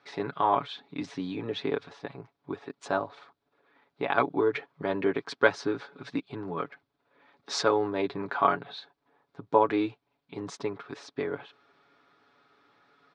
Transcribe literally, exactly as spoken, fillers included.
In art is the unity of a thing with itself, the outward rendered expressive of the inward, the soul made incarnate, the body instinct with spirit.